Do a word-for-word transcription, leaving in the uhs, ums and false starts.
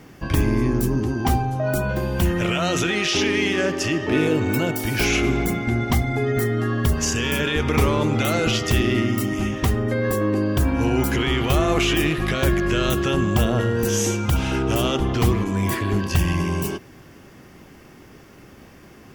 Пил, разреши, я тебе напишу серебром дождей, укрывавших когда-то нас от дурных людей.